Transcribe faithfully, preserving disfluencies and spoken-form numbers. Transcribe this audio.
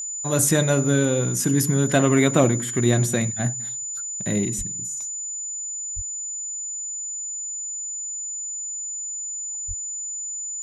Uma cena de serviço militar obrigatório que os coreanos têm, não é? É isso, é isso.